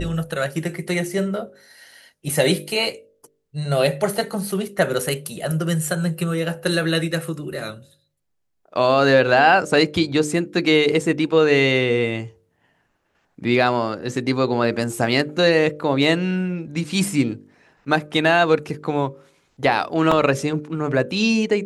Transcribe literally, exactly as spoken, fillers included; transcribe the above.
de unos trabajitos que estoy haciendo. Y sabéis que no es por ser consumista, pero sabéis que ando pensando en que me voy a gastar la platita futura. Oh, de verdad, ¿sabéis que yo siento que ese tipo de, digamos, ese tipo como de pensamiento es como bien difícil? Más que nada porque es como, ya, uno recibe un- una platita y